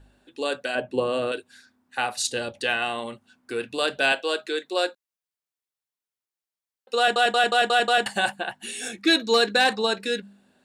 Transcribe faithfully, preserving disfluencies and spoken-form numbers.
blood, bad blood, half step down, good blood, bad blood, good blood, blood, blood, blood, blood, blood, blood, good blood, bad blood, good